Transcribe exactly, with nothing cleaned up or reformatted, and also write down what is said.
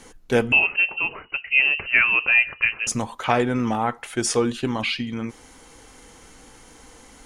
Der es noch keinen Markt für solche Maschinen